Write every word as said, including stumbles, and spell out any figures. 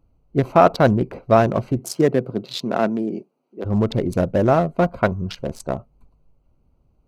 Ihr Vater Nick war ein Offizier der britischen Armee, ihre Mutter Isabella war Krankenschwester.